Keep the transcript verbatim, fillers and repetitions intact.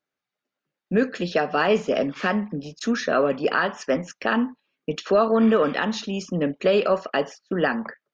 Möglicherweise empfanden die Zuschauer die Allsvenskan mit Vorrunde und anschließendem Play-Off als zu lang.